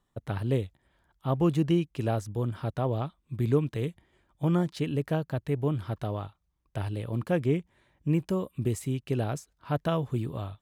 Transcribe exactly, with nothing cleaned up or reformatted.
ᱛᱟᱦᱞᱮ ᱟᱵᱚ ᱡᱩᱫᱤ ᱠᱮᱞᱟᱥ ᱵᱚᱱ ᱦᱟᱛᱟᱣᱟ ᱵᱤᱞᱚᱢ ᱛᱮ, ᱚᱱᱟ ᱪᱮᱫᱞᱮᱠᱟ ᱠᱟᱛᱮ ᱵᱚᱱ ᱦᱟᱛᱟᱣᱟ? ᱛᱟᱦᱞᱮ ᱚᱱᱠᱟᱜᱮ ᱱᱤᱛᱚᱜ ᱵᱮᱥᱤ ᱠᱮᱞᱟᱥ ᱦᱟᱛᱟᱣ ᱦᱩᱭᱩᱜᱼᱟ ᱾